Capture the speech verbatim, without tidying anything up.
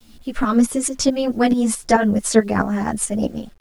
He promises it to me when he's done with Sir Galahad, said Amy.